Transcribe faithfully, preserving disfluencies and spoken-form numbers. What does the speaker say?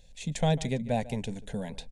She tried to get back into the current.